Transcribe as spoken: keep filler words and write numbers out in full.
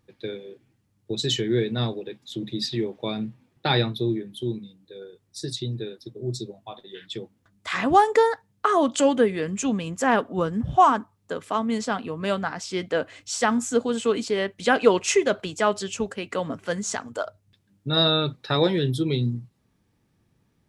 的博士学位，那我的主题是有关大洋洲原住民的刺青的这个物质文化的研究。台湾跟澳洲的原住民在文化的方面上有没有哪些的相似，或者说一些比较有趣的比较之处可以跟我们分享的？那台湾原住民